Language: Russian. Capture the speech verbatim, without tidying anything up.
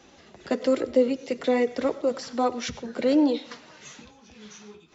который давид играет роблокс бабушку гренни